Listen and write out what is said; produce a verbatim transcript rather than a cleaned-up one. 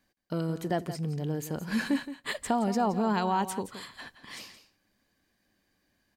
呃，这袋不是你们的垃圾，超好笑，我朋友还挖错。